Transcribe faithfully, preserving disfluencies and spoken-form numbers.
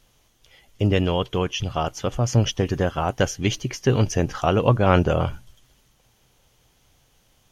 In der Norddeutschen Ratsverfassung stellte der Rat das wichtigste und zentrale Organ dar.